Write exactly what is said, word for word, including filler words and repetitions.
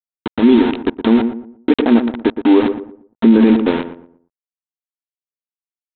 Familiensitzung mit einer Professur in der Rente.